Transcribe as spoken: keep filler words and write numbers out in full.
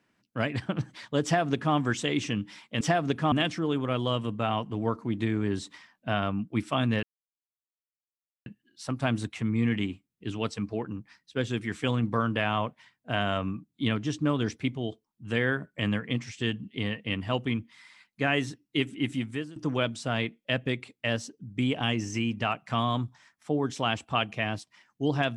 right? Let's have the conversation and have the con. That's really what I love about the work we do is um, we find that sometimes the community is what's important, especially if you're feeling burned out. Um, you know, just know there's people there and they're interested in, in helping. Guys, if if you visit the website, epic s biz dot com forward slash podcast, we'll have